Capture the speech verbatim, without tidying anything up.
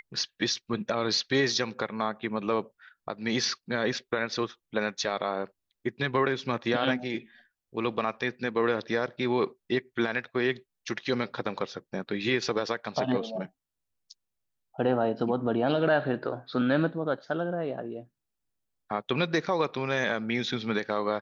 इस और space jump करना कि मतलब आदमी इस इस प्लेनेट से उस प्लेनेट जा रहा है। इतने बड़े उसमें हथियार हैं कि हम्म। वो लोग बनाते हैं इतने बड़े हथियार कि वो एक प्लेनेट को एक चुटकियों में खत्म कर सकते हैं। तो ये सब ऐसा कंसेप्ट अरे है उसमें। वाह। अरे भाई तो बहुत बढ़िया लग रहा है, फिर तो सुनने में तो बहुत अच्छा लग रहा है यार ये। हाँ, तुमने देखा होगा, तुमने मीम्स वीम्स में देखा होगा